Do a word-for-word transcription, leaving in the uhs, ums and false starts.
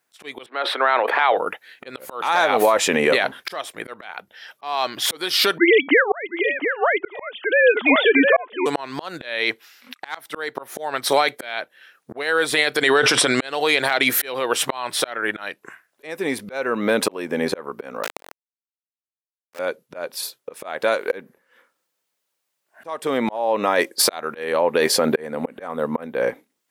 Last week was messing around with Howard in the first I half. I haven't watched any of yeah, them. Yeah, trust me, they're bad. Um, so this should be... Yeah, you're right, yeah, you're right. The question is, we shouldn't talk to him on Monday after a performance like that. Where is Anthony Richardson mentally, and how do you feel he'll respond Saturday night? Anthony's better mentally than he's ever been, right? That That's a fact. I, I talked to him all night Saturday, all day Sunday, and then went down there Monday.